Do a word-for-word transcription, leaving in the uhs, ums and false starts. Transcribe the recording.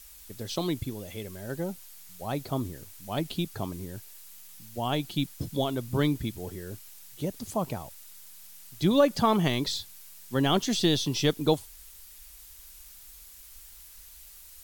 If there's so many people that hate America, why come here? Why keep coming here? Why keep wanting to bring people here? Get the fuck out. Do like Tom Hanks. Renounce your citizenship and go